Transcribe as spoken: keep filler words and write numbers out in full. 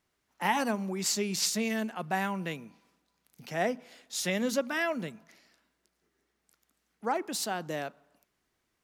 Adam, we see sin abounding. Okay? Sin is abounding. Right beside that,